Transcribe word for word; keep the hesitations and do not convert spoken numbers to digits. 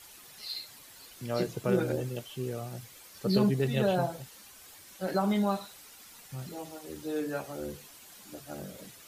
Ouais, c'est pas euh, l'énergie, ouais. C'est pas sur du d'énergie. La... Leur mémoire, ouais. leur, de leur, leur,